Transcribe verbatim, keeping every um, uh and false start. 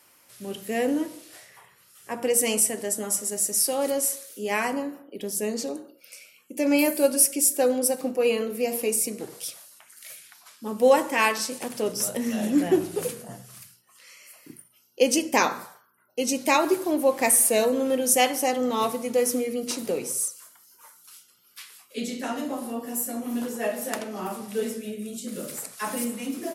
Morgana, a presença das nossas assessoras, Yara e Rosângela, e também a todos que estão nos acompanhando via Facebook. Uma boa tarde a todos. Boa tarde. Edital. Edital de convocação número zero zero nove de dois mil e vinte e dois. Edital de convocação número zero zero nove de dois mil e vinte e dois. A presidente da